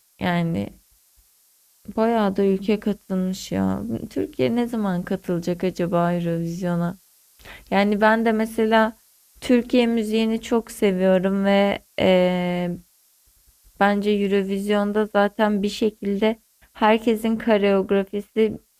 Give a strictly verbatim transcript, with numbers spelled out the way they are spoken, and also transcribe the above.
Yani bayağı da ülke katılmış ya. Türkiye ne zaman katılacak acaba Eurovision'a? Yani ben de mesela Türkiye müziğini çok seviyorum ve eee, bence Eurovision'da zaten bir şekilde herkesin koreografisi